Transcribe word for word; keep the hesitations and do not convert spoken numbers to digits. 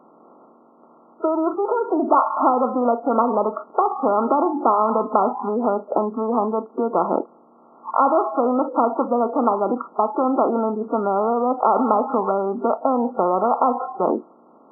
It is because of that part of the electromagnetic spectrum that is bounded by three hertz and three hundred gigahertz. Other famous parts of the electromagnetic spectrum that you may be familiar with are microwave, the infrared, or X-rays.